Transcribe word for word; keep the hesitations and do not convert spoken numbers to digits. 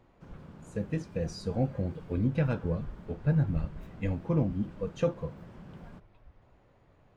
Cette espèce se rencontre au Nicaragua, au Panama et en Colombie au Chocó.